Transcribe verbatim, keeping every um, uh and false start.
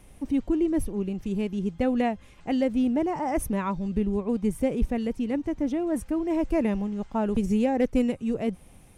في كل مسؤول في هذه الدولة الذي ملأ أسماعهم بالوعود الزائفة التي لم تتجاوز كونها كلام يقال في زيارة يؤدي